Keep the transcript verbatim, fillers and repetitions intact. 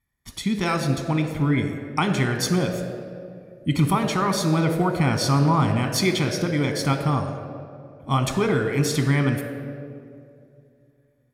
two thousand twenty-three. I'm Jared Smith. You can find Charleston weather forecasts online at C H S W X dot com, on Twitter, Instagram, and